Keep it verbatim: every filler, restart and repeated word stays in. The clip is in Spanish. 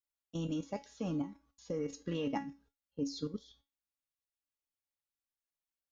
En esa escena se despliegan Jesús,